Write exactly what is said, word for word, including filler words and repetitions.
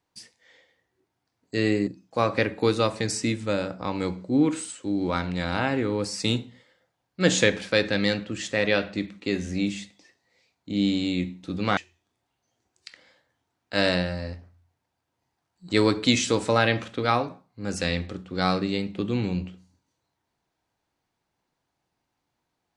eh, qualquer coisa ofensiva ao meu curso, à minha área ou assim, mas sei perfeitamente o estereótipo que existe e tudo mais. Uh, eu aqui estou a falar em Portugal, mas é em Portugal e em todo o mundo.